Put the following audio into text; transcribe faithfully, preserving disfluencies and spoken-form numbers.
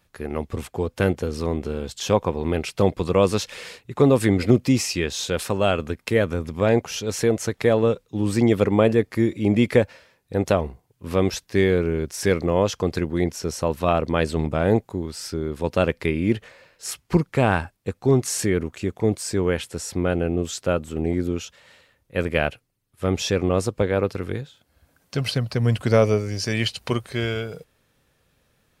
que não provocou tantas ondas de choque, ou pelo menos tão poderosas, e quando ouvimos notícias a falar de queda de bancos, acende-se aquela luzinha vermelha que indica, então, vamos ter de ser nós, contribuintes, a salvar mais um banco, se voltar a cair. Se por cá acontecer o que aconteceu esta semana nos Estados Unidos, Edgar, vamos ser nós a pagar outra vez? Temos sempre de ter muito cuidado a dizer isto, porque